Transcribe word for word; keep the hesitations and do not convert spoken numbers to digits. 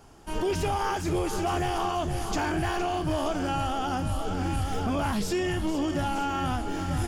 گوش از گوشواره ها کردن و بردن وحشی بودن